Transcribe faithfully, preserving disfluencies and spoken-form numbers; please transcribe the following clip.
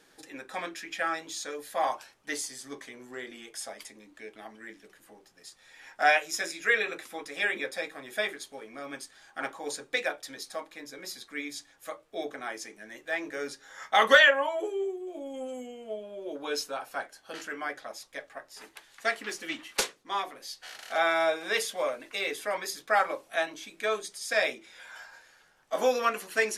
In the commentary challenge so far, this is looking really exciting and good, and I'm really looking forward to this. Uh, he says he's really looking forward to hearing your take on your favourite sporting moments, and of course a big up to Miss Tompkins and Missus Greaves for organising. And it then goes, Aguero! Words to that effect. Hunter in my class, get practising. Thank you, Mister Veach. Marvellous. Uh, this one is from Missus Proudlow, and she goes to say, of all the wonderful things